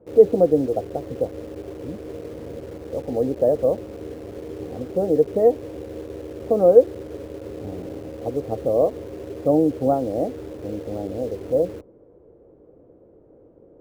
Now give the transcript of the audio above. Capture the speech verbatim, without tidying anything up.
쉽게 심어지는 것 같다. 그죠? 응? 조금 올릴까요? 더? 아무튼 이렇게 손을 어, 가져가서 정중앙에, 정중앙에 이렇게